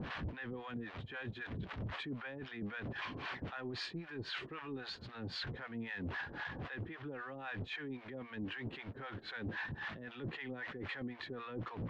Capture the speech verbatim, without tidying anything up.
never wanted to judge it too badly, but I would see this frivolousness coming in, that people arrive chewing gum and drinking Cokes and, and looking like they're coming to a local